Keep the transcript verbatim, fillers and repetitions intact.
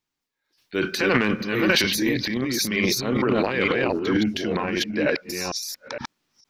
The tenement agency deems me unreliable due to my debts.